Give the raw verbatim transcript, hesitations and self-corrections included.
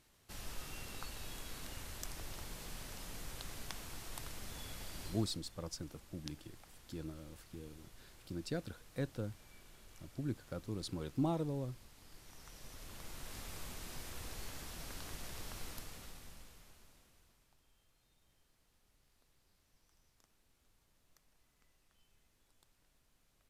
восемьдесят процентов публики в, кино, в, в кинотеатрах — это публика, которая смотрит Марвела,